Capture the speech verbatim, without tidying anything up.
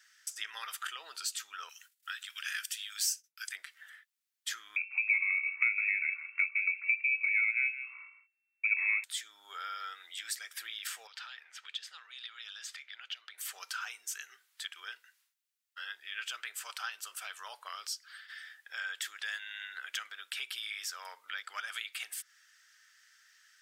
the amount of clones is too low. Right? You would have to use, I think, two to um, use like three, four titans, which is not really realistic. You're not jumping four titans in to do it. Right? You're not jumping four titans on five raw cards uh, to then jump into Kikis or like whatever you can.